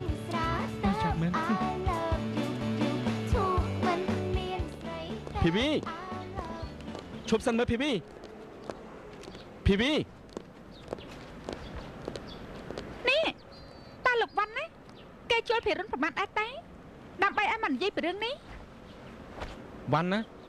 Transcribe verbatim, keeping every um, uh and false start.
ភីវីឈប់សិនមើលភីវីភីវីនេះតាលោកវ៉ាន់ណាគេចូលភិរុនប្រមាថអត់ទេដើម្បីឲ្យមិននិយាយពីរឿងនេះវ៉ាន់ណា